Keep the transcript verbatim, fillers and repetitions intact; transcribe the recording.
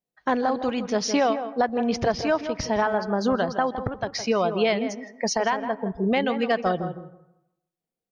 En l'autorització, l'Administració fixarà les mesures d'autoprotecció adients que seran de compliment obligatori.